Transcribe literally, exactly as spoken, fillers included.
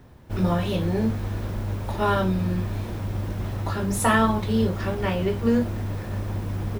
หมอเห็นความความเศร้าที่อยู่ข้างในลึก